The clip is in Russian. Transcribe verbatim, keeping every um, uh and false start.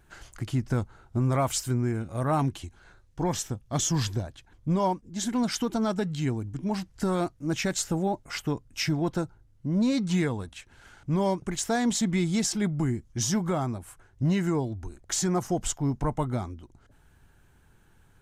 какие-то нравственные рамки, просто осуждать. Но действительно что-то надо делать. Быть может, начать с того, что чего-то не делать. Но представим себе, если бы Зюганов не вел бы ксенофобскую пропаганду,